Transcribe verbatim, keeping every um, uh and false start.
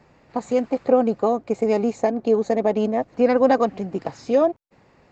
pacientes crónicos que se dializan, que usan heparina, ¿tiene alguna contraindicación?